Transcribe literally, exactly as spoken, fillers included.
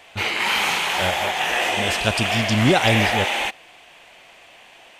äh, eine Strategie, die mir eigentlich eher